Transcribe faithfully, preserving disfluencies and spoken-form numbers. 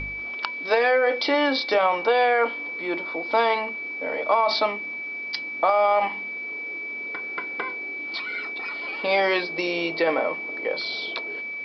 There it is down there. Beautiful thing. Very awesome. Um, here is the demo, I guess.